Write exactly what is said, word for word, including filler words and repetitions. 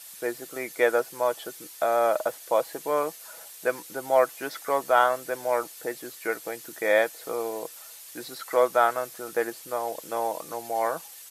basically get as much as, uh, as possible. The, the more you scroll down, the more pages you're going to get, so just scroll down until there is no no no more.